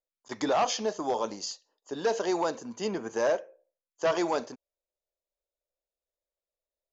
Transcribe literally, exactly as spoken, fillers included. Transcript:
deg lɛerc n At Weɣlis tella tɣiwant n Tinebdar, taɣiwant